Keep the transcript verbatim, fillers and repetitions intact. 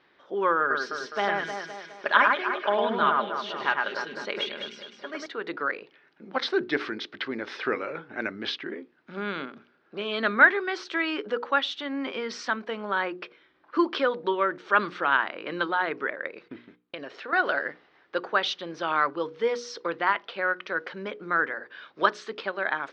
horror, suspense, but I think all novels should have those sensations, at least to a degree. What's the difference between a thriller and a mystery? Hmm. In a murder mystery, the question is something like, who killed Lord Frumfry in the library? In a thriller, the questions are, will this or that character commit murder? What's the killer after?